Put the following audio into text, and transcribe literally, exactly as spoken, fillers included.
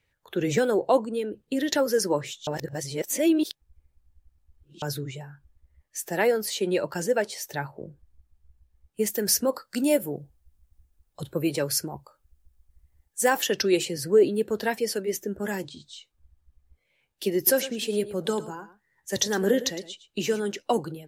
który zionął ogniem i ryczał ze złości. Zuzia, starając się nie okazywać strachu. Jestem smok gniewu, odpowiedział smok. Zawsze czuję się zły i nie potrafię sobie z tym poradzić. Kiedy coś mi się nie podoba, zaczynam ryczeć i zionąć ogniem.